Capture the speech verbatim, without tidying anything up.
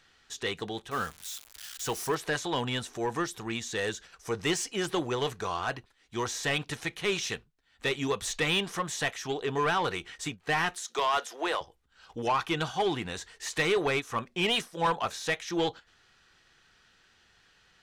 unmistakable terms. So First Thessalonians four verse three says, "For this is the will of God, your sanctification, that you abstain from sexual immorality." See, that's God's will. Walk in holiness. Stay away from any form of sexual